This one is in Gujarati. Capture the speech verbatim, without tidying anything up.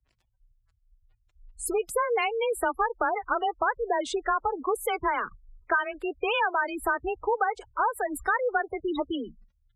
સ્વિટ્ઝરલેન્ડની સફર પર અમે પથદર્શિકા પર ગુસ્સે થયા કારણ કે તે અમારી સાથે ખૂબ જ અસંસ્કારી વર્તતી હતી.